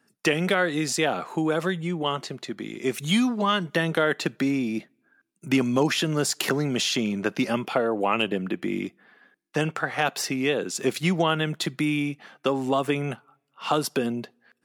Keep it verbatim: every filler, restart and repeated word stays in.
Dengar is, yeah, whoever you want him to be. If you want Dengar to be the emotionless killing machine that the Empire wanted him to be, then perhaps he is. If you want him to be the loving husband